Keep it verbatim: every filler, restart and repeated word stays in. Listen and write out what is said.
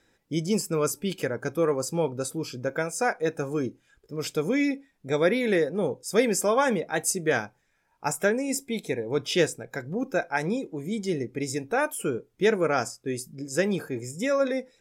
единственного спикера, которого смог дослушать до конца, это вы. Потому что вы говорили, ну, своими словами от себя. Остальные спикеры, вот честно, как будто они увидели презентацию первый раз. То есть за них их сделали,